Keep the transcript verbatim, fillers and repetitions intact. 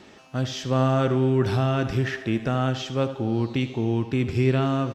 अश्वारूढाधिष्ठिताश्वकोटिकोटिभिरावृताः